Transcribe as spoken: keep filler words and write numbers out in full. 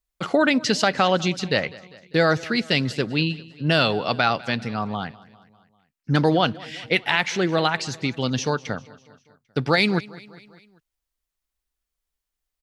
According to Psychology Today, there are three things that we know about venting online. Number one, it actually relaxes people in the short term. The brain